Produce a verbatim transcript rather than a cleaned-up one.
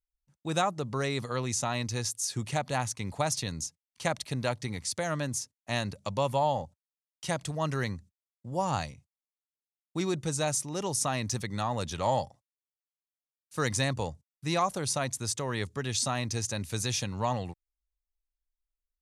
Without the brave early scientists who kept asking questions, kept conducting experiments, and, above all, kept wondering, why? We would possess little scientific knowledge at all. For example, the author cites the story of British scientist and physician Ronald